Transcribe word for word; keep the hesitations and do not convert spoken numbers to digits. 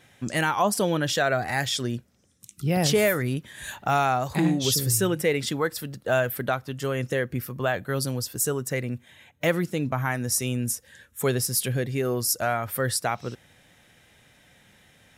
And I also want to shout out Ashley yes. Cherry, uh, who Ashley. was facilitating. She works for uh, for Doctor Joy in Therapy for Black Girls and was facilitating everything behind the scenes for the Sisterhood Heals uh, first stop of the